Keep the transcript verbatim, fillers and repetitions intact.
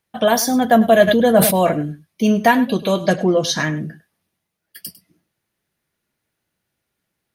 plaça a una temperatura de forn, tintant-ho tot de color sang.